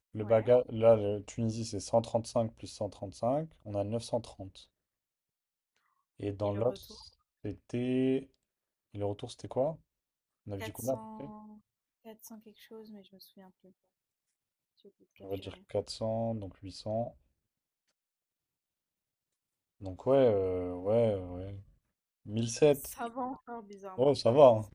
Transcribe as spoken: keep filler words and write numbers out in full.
Le Ouais. baga... Là, le Tunisie, c'est cent trente-cinq plus cent trente-cinq. On a neuf cent trente. Et Et dans le l'autre, retour? c'était... Et le retour, c'était quoi? On avait dit combien à peu près? quatre cents, quatre cents quelque chose, mais je me souviens plus. J'ai oublié de On va dire calculer. quatre cents, donc huit cents. Donc ouais, euh, ouais, ouais. mille sept. Ça va encore, Oh, bizarrement. ça va, hein.